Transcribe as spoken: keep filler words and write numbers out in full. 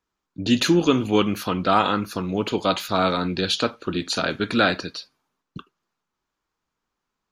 Die Touren wurden von da an von Motorradfahrern der Stadtpolizei begleitet.